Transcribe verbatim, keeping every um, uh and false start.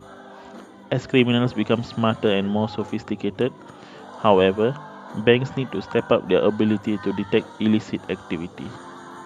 As criminals become smarter and more sophisticated, however, banks need to step up their ability to detect illicit activity.